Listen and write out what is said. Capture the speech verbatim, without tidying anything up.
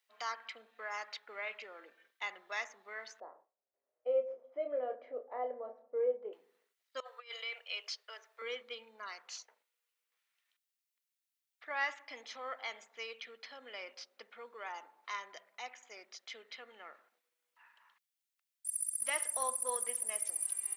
duck to breath gradually, and vice versa. It's similar to animals breathing, so we name it as breathing night. Press Ctrl and C to terminate the program and exit to terminal. That's all for this lesson.